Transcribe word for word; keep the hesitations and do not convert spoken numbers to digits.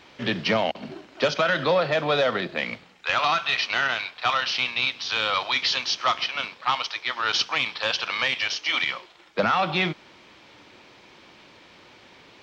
To Joan. Just let her go ahead with everything. They'll audition her and tell her she needs a week's instruction and promise to give her a screen test at a major studio. Then I'll give...